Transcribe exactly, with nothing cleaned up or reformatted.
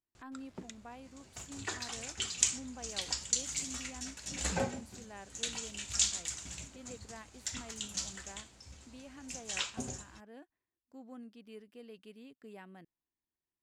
आंनि फंबाय रुप सिं आरो मुम्बाइआव ग्रेट इन्डियान पेनिनसुलार रेलवेनि थाखाय गेलेग्रा इस्माइलनि अनगा बे हानजायाव आंहा आरो गुबुन गिदिर गेलेगिरि गैयामोन।